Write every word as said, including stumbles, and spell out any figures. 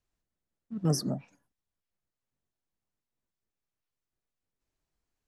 مظبوط.